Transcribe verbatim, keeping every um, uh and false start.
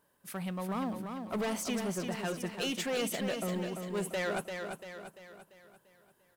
for him alone. For him alone. Orestes, Orestes was of the house of Atreus, and O was there.